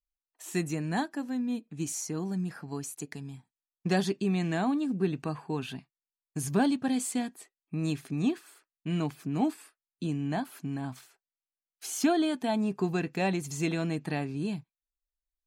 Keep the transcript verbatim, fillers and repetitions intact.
с одинаковыми веселыми хвостиками. Даже имена у них были похожи. Звали поросят Ниф-Ниф, Нуф-Нуф и Наф-Наф. Все лето они кувыркались в зеленой траве